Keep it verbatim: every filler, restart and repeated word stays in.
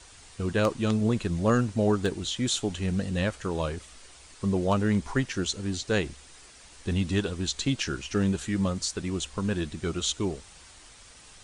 No doubt young Lincoln learned more that was useful to him in afterlife from the wandering preachers of his day than he did of his teachers during the few months that he was permitted to go to school.